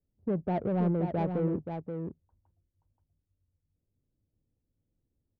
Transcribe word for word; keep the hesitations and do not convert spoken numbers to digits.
Yadda ina mai zagaye.